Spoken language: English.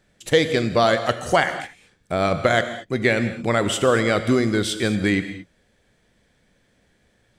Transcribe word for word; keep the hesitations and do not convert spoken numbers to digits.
taken by a quack uh, back, again, when I was starting out doing this in the